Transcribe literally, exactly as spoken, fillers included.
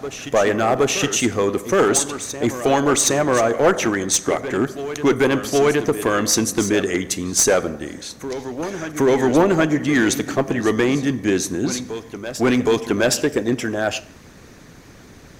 by Inaba Shichiho the First, a former samurai archery instructor who had been employed at the firm since the mid eighteen seventies. For over one hundred years, the company remained in business, winning both domestic and international